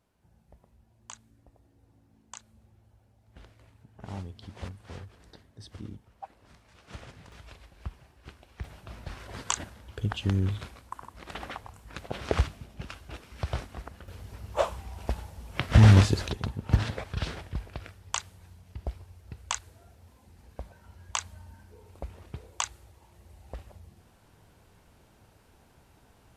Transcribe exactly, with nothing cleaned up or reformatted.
I want to keep them for the speed. Pictures. And this is getting annoying.